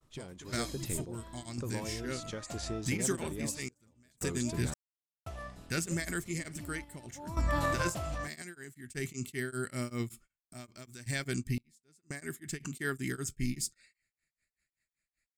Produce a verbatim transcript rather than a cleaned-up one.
judge was at the table. The lawyers, justices, these are all these things that in business. Doesn't matter if you have the great culture. Doesn't matter if you're taking care of, of of the heaven piece. Doesn't matter if you're taking care of the earth piece.